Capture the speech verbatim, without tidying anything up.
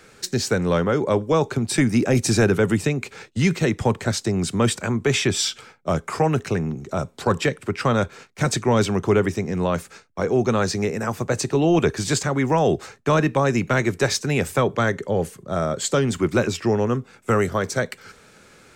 Business then, Lomo. Uh, welcome to the A to Z of Everything, U K podcasting's most ambitious uh, chronicling uh, project. We're trying to categorise and record everything in life by organising it in alphabetical order, because just how we roll. Guided by the bag of destiny, a felt bag of uh, stones with letters drawn on them, very high tech.